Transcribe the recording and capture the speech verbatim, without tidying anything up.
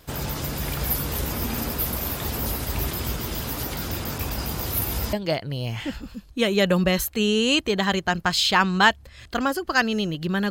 Ya enggak nih ya? Ya iya dong Besti, tidak hari tanpa syambat. Termasuk pekan ini nih, gimana